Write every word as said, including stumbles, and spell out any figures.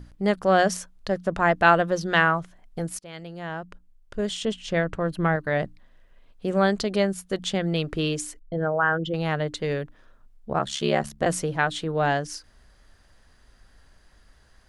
Nicholas took the pipe out of his mouth and, standing up, pushed his chair towards Margaret. He leant against the chimney-piece in a lounging attitude while she asked Bessie how she was.